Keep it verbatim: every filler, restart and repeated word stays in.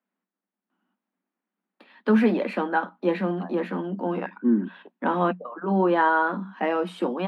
都是野生的，野生野生公园。嗯。然后有鹿呀，还有熊呀，